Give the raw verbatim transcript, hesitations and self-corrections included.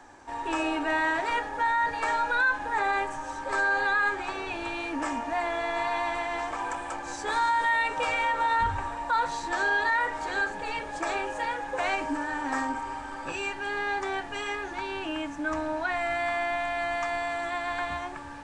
Even if I knew my place, should I leave it there? Should I give up, or should I just keep chasing fragments, even if it leads nowhere?